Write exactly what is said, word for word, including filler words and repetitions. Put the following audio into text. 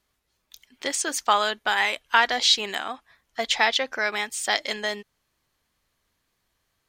This was followed by "Adashino", a tragic romance set in the